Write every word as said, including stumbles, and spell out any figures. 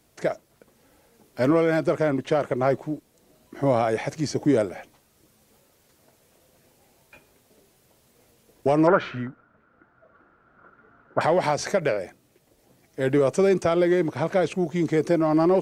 aynu leenahay dalkaanu jaarka nahay ku muxuu ahaa xadkiisa ku yaalaan waa noloshii waxa waxaas ka dhaceen ee dhibaatada inta laga imka halka isku kiin keenteen oo aanana